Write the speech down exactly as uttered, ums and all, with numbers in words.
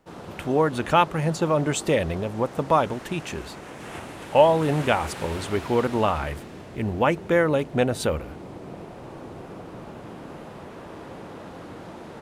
towards a comprehensive understanding of what the Bible teaches. All In Gospel is recorded live in White Bear Lake, Minnesota.